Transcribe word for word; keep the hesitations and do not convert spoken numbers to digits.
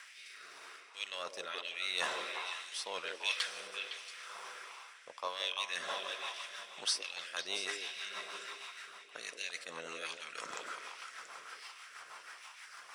باللغة العربية أصول الفقه وقواعده مصطلح الحديث غير ذلك من أنواع العلوم.